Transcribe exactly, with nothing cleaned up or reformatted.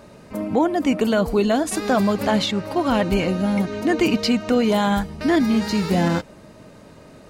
ဘောနတိကလခွေလစတမတ်တရှုကိုဟာတဲ့ကနတိအချီတိုယာနတ်နေကြည့်ကြ